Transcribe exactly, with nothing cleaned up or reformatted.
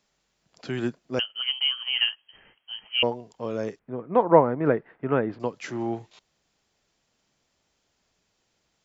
So you like wrong or like you know not wrong. I mean like you know like it's not true.